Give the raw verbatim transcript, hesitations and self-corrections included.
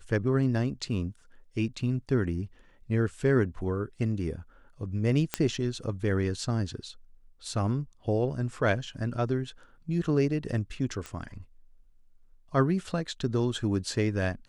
February nineteenth, eighteen thirty, near Feridpur, India, of many fishes of various sizes, some whole and fresh, and others mutilated and putrefying. Our reflex to those who would say that